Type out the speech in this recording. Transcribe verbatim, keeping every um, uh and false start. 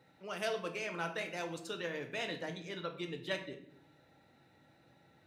one hell of a game, and I think that was to their advantage that he ended up getting ejected.